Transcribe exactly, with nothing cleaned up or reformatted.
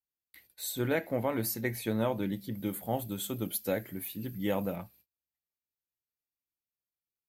Cela convainc le sélectionneur de l'équipe de France de saut d'obstacles, Philippe Guerdat.